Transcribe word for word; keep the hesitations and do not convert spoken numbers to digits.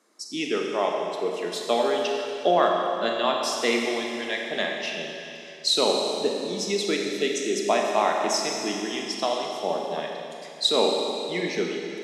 Either problems with your storage or a not stable internet connection. So, the easiest way to fix this by far is simply reinstalling Fortnite. So, usually,